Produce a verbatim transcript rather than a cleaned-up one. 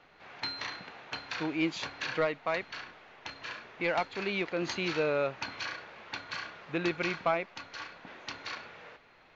two inch dry pipe. Here actually you can see the delivery pipe.